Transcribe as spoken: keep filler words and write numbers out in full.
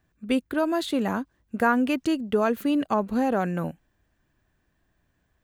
Vikramshila Gangetic dolphin ᱚᱵᱷᱭᱟᱨᱚᱬᱭ